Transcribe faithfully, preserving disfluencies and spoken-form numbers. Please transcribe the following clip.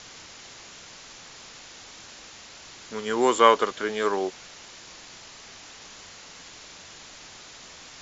У него завтра тренировка.